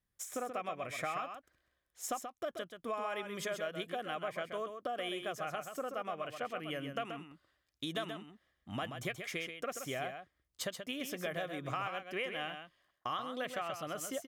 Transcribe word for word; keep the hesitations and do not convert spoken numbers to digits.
सहस्रतमवर्षात् सप्तचत्वारिंशदधिकनवशतोत्तरैकसहस्रतमवर्षपर्यन्तम् इदं मध्यक्षेत्रस्य छत्तीसगढ़ विभागत्वेन आङ्ग्लशासनस्य